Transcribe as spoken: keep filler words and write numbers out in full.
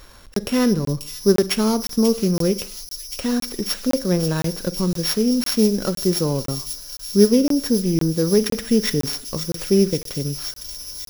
The candle, with a charred smoking wick, cast its flickering light upon the same scene of disorder, revealing to view the rigid features of the three victims.